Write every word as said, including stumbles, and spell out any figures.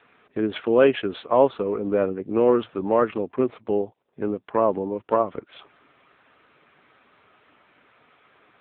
It is fallacious also in that it ignores the marginal principle in the problem of profits.